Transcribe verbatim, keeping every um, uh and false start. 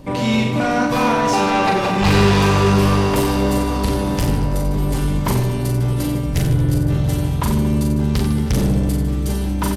Keep my eyes on